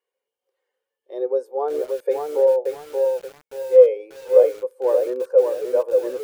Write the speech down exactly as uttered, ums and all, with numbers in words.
And it was one faithful, faithful day right before Mincha, when the Daven Mincha